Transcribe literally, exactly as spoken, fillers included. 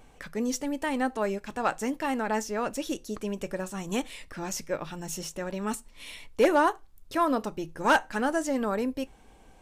確認してみたいなという方は前回のラジオをぜひ聞いてみてくださいね。詳しくお話ししております。では、今日のトピックはカナダ人のオリンピック